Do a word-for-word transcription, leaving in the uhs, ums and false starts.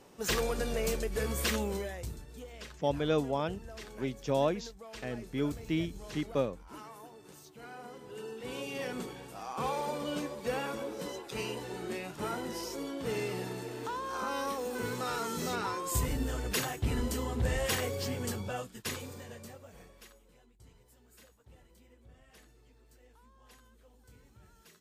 Formula One, rejoice and beauty people.